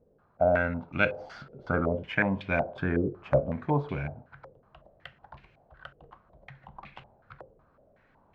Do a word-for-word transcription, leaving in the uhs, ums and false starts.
And let's say we want to change that to Cheltenham Courseware.